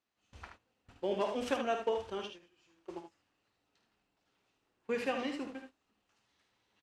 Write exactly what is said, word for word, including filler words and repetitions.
Bon, bah, on ferme la porte, hein, je, je commence. Vous pouvez fermer, s'il vous plaît?